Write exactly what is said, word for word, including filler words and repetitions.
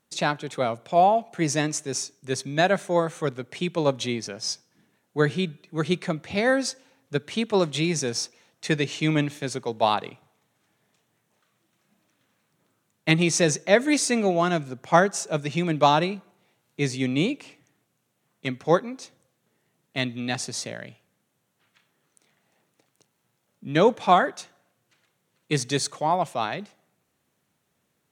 chapter twelve, Paul presents this, this metaphor for the people of Jesus, where he, where he compares the people of Jesus to the human physical body. And he says every single one of the parts of the human body is unique, important, and necessary. No part is disqualified.